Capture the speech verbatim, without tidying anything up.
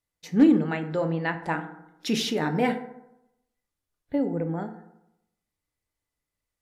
nu-i numai domina ta, ci și a mea. Pe urmă